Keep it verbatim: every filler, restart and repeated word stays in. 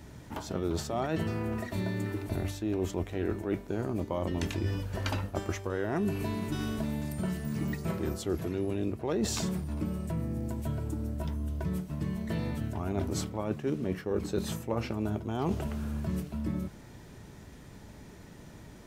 Set it aside. Our seal is located right there on the bottom of the upper spray arm. We insert the new one into place. Line up the supply tube, make sure it sits flush on that mount.